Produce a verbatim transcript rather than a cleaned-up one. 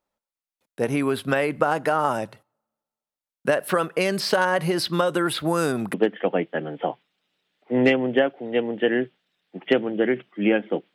that he was made by God, that from inside his mother's womb 들어가 있다면서 국내 문제와 국내 문제를 국제 문제를 분리할 수 없고